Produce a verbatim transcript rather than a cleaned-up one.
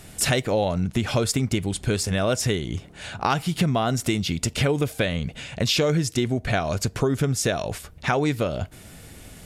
take on the hosting devil's personality. Archie commands Denji to kill the Fiend and show his devil power to prove himself. However,